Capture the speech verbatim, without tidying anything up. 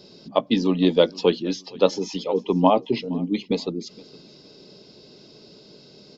Abisolierwerkzeug ist, dass es sich automatisch an den Durchmesser des